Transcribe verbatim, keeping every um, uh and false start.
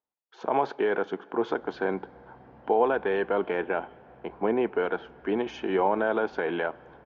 Samas keeras üks prussakas end poole tee peal kerja ning mõni pööras finišijoonele selja.